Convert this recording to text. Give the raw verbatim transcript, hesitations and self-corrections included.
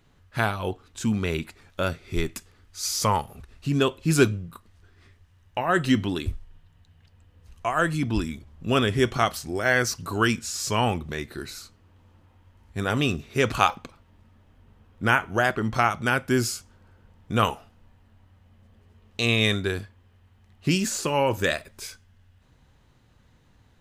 how to make a hit song. He know he's a arguably, arguably one of hip hop's last great song makers. And I mean hip hop, not rap and pop, not this. No. And he saw that